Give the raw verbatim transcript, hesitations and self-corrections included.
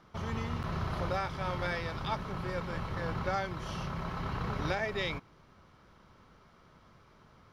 Vandaag gaan wij een achtenveertig duims leiding